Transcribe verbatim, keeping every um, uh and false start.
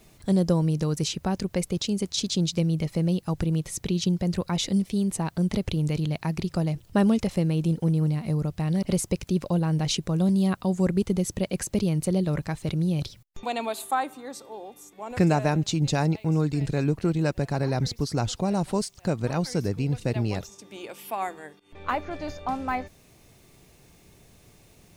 În două mii douăzeci și patru, peste cincizeci și cinci de mii de femei au primit sprijin pentru a-și înființa întreprinderile agricole. Mai multe femei din Uniunea Europeană, respectiv Olanda și Polonia, au vorbit despre experiențele lor ca fermieri. Când aveam cinci ani, unul dintre lucrurile pe care le-am spus la școală a fost că vreau să devin fermier.